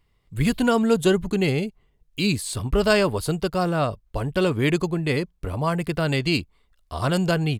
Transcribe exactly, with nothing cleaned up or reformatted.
వియత్నాంలో జరుపుకునే ఈ సంప్రదాయ వసంతకాల పంటల వేడుకకుండే ప్రామాణికత అనేది ఆనందాన్ని